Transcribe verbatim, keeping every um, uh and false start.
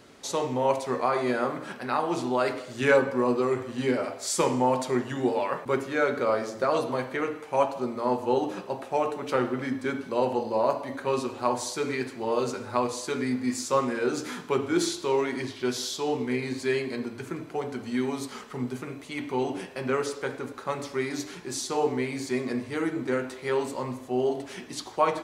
Some martyr I am, and I was like, yeah brother, yeah, some martyr you are. But yeah guys, that was my favorite part of the novel, a part which I really did love a lot because of how silly it was and how silly the son is. But this story is just so amazing, and the different point of views from different people and their respective countries is so amazing, and hearing their tales unfold is quite